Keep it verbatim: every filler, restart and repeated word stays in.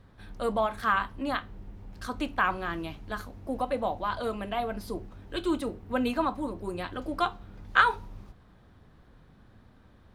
เออบอสคะเนี่ยเขาติดตามงานไงแล้วกูก็ไปบอกว่าเออมันได้วันศุกร์แล้วจู่ๆวันนี้ก็มาพูดกับกูอย่างเงี้ยแล้วกูก็เอ้า